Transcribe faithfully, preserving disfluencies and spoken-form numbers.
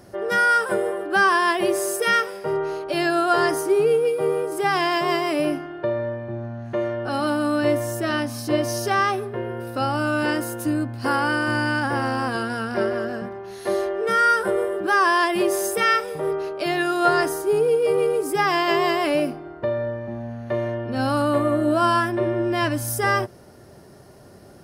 Nobody said it was easy. Oh, it's such a shame for us to part. Nobody said it was easy. No one ever said